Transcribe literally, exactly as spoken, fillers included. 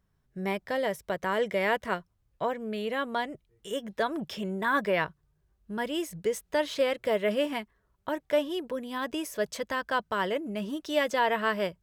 मैं कल अस्पताल गया था और मेरा मन एकदम घिन्ना गया। मरीज बिस्तर शेयर कर रहे हैं और कहीं बुनियादी स्वच्छता का पालन नहीं किया जा रहा है।